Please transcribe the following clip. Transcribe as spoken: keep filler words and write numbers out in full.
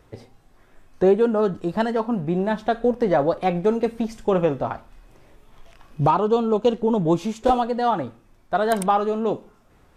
তো এই জন্য এখানে যখন বিন্যাসটা করতে যাব একজনকে ফিক্সড করে ফেলতে হয়। বারো জন লোকের কোনো বৈশিষ্ট্য আমাকে দেওয়া নেই, তারা জাস্ট বারো জন লোক,